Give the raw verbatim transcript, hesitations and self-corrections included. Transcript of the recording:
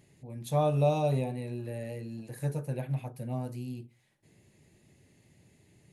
وان شاء الله يعني ال- الخطط اللي احنا حطيناها دي